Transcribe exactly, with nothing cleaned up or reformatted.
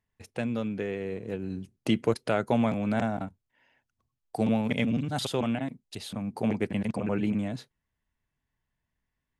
Está en donde el tipo está como en una, como en una zona que son como que tienen como líneas